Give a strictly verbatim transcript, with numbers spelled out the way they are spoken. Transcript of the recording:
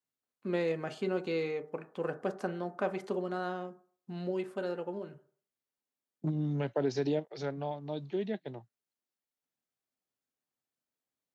Me imagino que por tu respuesta nunca has visto como nada muy fuera de lo común. Mm, Me parecería, o sea, no, no, yo diría que no.